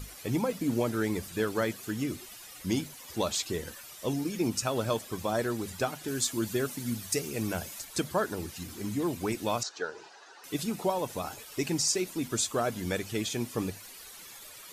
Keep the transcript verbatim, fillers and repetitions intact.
And you might be wondering if they're right for you. Meet PlushCare, a leading telehealth provider with doctors who are there for you day and night to partner with you in your weight loss journey. If you qualify, they can safely prescribe you medication from the